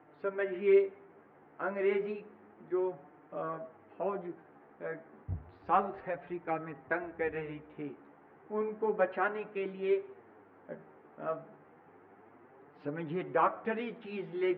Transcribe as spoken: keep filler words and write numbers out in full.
समझिए अंग्रेजी जो फौज साउथ अफ्रीका में तंग कर रही थी, उनको बचाने के लिए समझिए डॉक्टरी चीज ले